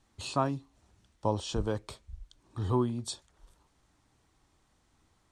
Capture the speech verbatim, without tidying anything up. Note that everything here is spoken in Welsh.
Naill ai Bolsiefic, Nghlwyd.